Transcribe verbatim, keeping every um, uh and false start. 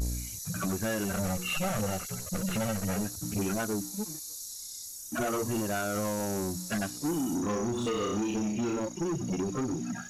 de la energía, privado, claro, generado tan azul, robusto, y el tío,